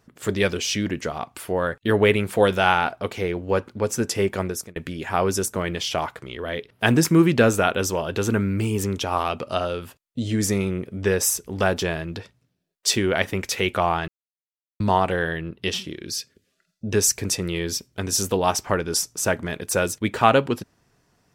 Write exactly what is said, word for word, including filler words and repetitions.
for the other shoe to drop, for you're waiting for that, okay, what what's the take on this going to be? How is this going to shock me, right? And this movie does that as well. It does an amazing job of using this legend to, I think, take on modern issues. This continues, and this is the last part of this segment. It says, we caught up with